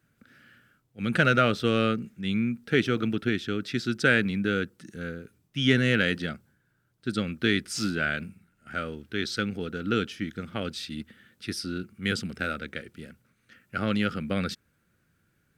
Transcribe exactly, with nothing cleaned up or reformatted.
我们看得到说，您退休跟不退休，其实在您的呃 D N A 来讲，这种对自然还有对生活的乐趣跟好奇，其实没有什么太大的改变。然后你有很棒的